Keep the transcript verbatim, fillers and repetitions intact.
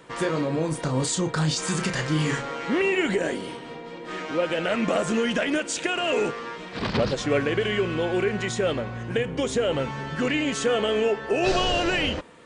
ゼロのモンスターを召喚し続けた理由。見るがいい、我がナンバーズの偉大な力を。私はレベルよんのオレンジシャーマン、レッドシャーマン、グリーンシャーマンをオーバーレイ。